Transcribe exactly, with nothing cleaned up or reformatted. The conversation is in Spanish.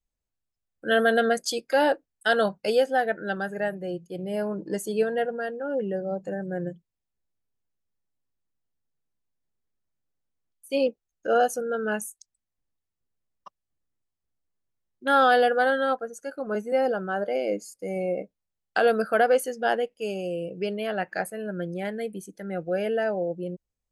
Una hermana más chica. Ah, no, ella es la, gr- la más grande y tiene un, le sigue un hermano y luego otra hermana. Sí, todas son mamás. No, el hermano no, pues es que como es Día de la Madre, este, a lo mejor a veces va de que viene a la casa en la mañana y visita a mi abuela o viene.